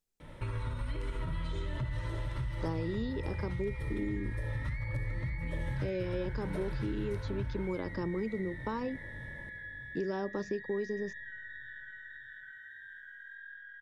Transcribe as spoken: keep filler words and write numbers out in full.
Daí acabou que é, acabou que eu tive que morar com a mãe do meu pai, e lá eu passei coisas assim.